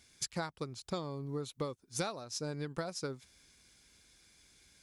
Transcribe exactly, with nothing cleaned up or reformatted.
Kaplan's tone was both zealous and impressive.